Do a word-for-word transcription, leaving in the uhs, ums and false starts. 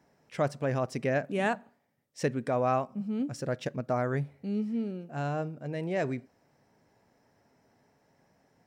tried to play hard to get. Yeah. Said we'd go out. Mm-hmm. I said I'd check my diary. Mm-hmm. Um, and then, yeah, we...